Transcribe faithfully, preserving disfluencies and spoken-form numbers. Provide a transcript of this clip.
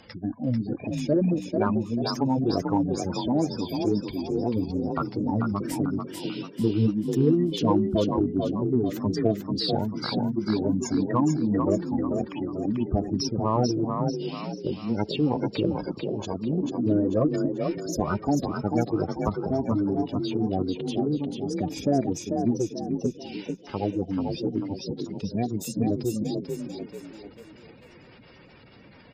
quatre-vingt-onze F M, l'enregistrement de la conversation se fait toujours dans un appartement marseillais. Les invités, Jean-Paul Bédéjean et François François, de vingt-cinq ans, une lettre en lettre du professeur littérature actuelle. Aujourd'hui, l'un et l'autre se racontent à travers leur parcours dans l'éducation et la lecture jusqu'à faire de ces deux activités travail de réalisation des concepts littéraires et cinématographiques.